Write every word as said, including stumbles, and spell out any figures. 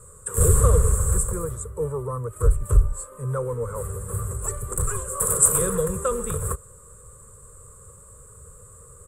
This village is overrun with refugees, and no one will help them. 结盟当地